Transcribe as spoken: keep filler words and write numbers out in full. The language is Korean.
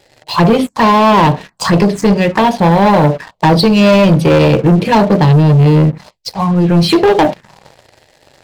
바리스타 자격증을 따서 나중에 인제 은퇴하고 나면은 저 이런 시골 같